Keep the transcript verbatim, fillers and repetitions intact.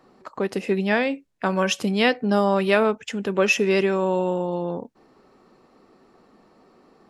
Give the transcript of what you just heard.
какой-то фигней, а может и нет, но я почему-то больше верю